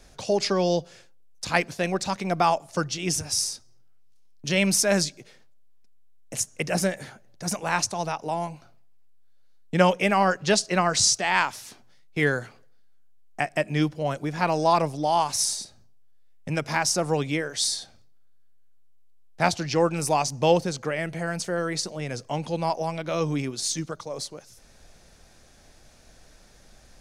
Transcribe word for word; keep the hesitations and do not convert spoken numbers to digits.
cultural type thing. We're talking about for Jesus. James says it's, it doesn't, it doesn't last all that long. You know, in our just in our staff here at, at New Point, we've had a lot of loss in the past several years. Pastor Jordan's lost both his grandparents very recently and his uncle not long ago, who he was super close with.